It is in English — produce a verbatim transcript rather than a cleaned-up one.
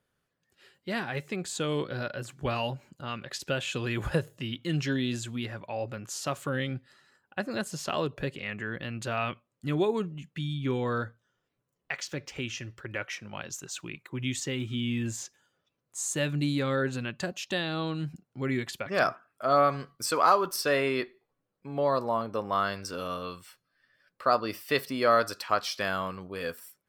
Yeah, I think so uh, as well, um, especially with the injuries we have all been suffering. I think that's a solid pick, Andrew. And, uh, you know, what would be your expectation production-wise this week? Would you say he's seventy yards and a touchdown? What do you expect? Yeah, um, so I would say more along the lines of probably fifty yards, a touchdown with